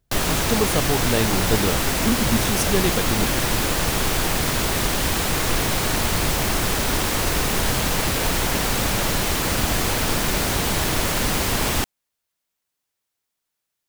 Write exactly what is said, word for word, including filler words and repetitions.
Customer support line ഉണ്ടെന്ന് എനിക്ക് വിശ്വസിക്കാനേ പറ്റുന്നില്ല.